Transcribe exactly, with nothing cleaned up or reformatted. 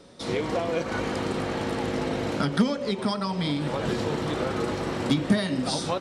A good economy depends